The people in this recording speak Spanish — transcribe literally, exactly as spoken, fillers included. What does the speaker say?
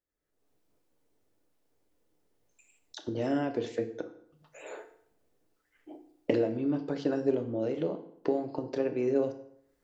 Ya, perfecto. En las mismas páginas de los modelos puedo encontrar videos